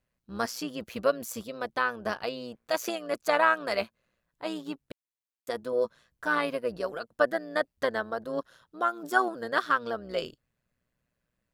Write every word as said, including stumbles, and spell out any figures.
ꯃꯁꯤꯒꯤ ꯐꯤꯚꯝꯁꯤꯒꯤ ꯃꯇꯥꯡꯗ ꯑꯩ ꯇꯁꯦꯡꯅ ꯆꯔꯥꯡꯅꯔꯦ꯫ ꯑꯩꯒꯤ ꯄꯦꯟꯁ ꯑꯗꯨ ꯀꯥꯏꯔꯒ ꯌꯧꯔꯛꯄꯗ ꯅꯠꯇꯅ ꯃꯗꯨ ꯃꯥꯡꯖꯧꯅꯅ ꯍꯥꯡꯂꯝꯂꯦ꯫